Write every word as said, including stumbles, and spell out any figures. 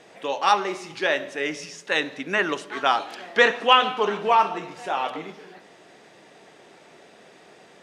alle esigenze esistenti nell'ospedale per quanto riguarda i disabili,